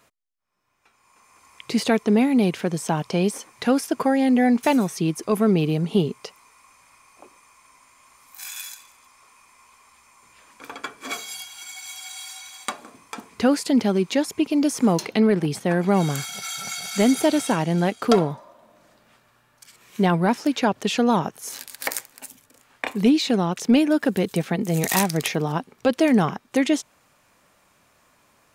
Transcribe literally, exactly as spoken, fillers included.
To start the marinade for the sautés, toast the coriander and fennel seeds over medium heat. Toast until they just begin to smoke and release their aroma. Then set aside and let cool. Now roughly chop the shallots. These shallots may look a bit different than your average shallot, but they're not. They're just